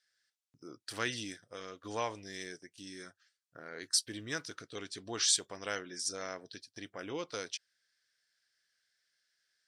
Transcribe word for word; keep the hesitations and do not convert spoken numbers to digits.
твои э, главные такие э, эксперименты, которые тебе больше всего понравились за вот эти три полета.